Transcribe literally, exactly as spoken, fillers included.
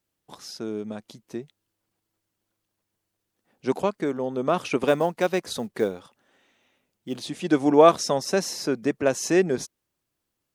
force m'a quitté. Je crois que l'on ne marche vraiment qu'avec son cœur. Il suffit de vouloir sans cesse se déplacer, ne